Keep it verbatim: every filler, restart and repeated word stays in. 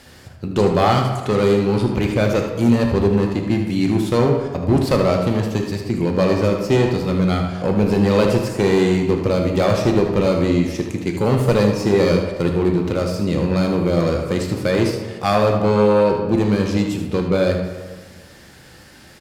doba, v ktorej môžu prichádzať iné podobné typy vírusov a buď sa vrátime z tej cesty globalizácie, to znamená obmedzenie leteckej dopravy, ďalšej dopravy, všetky tie konferencie, ktoré boli doteraz nie online, ale face to face, alebo budeme žiť v dobe